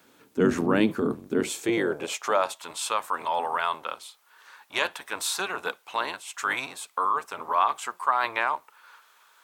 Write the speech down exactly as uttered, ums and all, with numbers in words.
There's rancor, there's fear, distrust, and suffering all around us. Yet to consider that plants, trees, earth, and rocks are crying out,